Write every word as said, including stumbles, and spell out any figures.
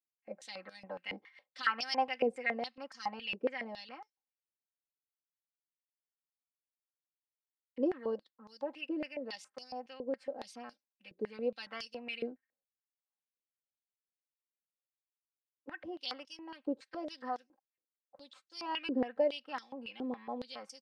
Excitement होता है। खाने वाने का कैसे करना है, अपने खाने लेके जाने वाले हैं? नहीं, वो वो तो ठीक है, लेकिन रास्ते में तो कुछ ऐसा देख, तुझे भी पता है कि मेरी वो ठीक है, लेकिन ना कुछ तो ऐसे घर कुछ तो यार मैं घर का लेके आऊंगी ना, मम्मा मुझे ऐसे